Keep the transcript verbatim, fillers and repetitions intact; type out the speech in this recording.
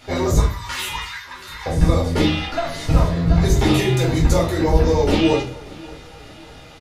It's the kid that be ducking all the awards.